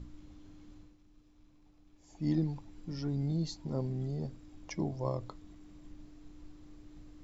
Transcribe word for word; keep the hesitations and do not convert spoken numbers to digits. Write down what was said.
фильм женись на мне чувак